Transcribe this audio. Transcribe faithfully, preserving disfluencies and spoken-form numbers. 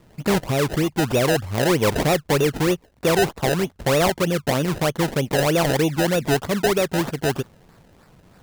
થાય છે કે જ્યારે ભારે વરસાદ પડે છે ત્યારે સ્થાનિક ખોરાક અને પાણી સાથે સંકળાયેલા આરોગ્યના જોખમ પેદા થઈ શકે છે.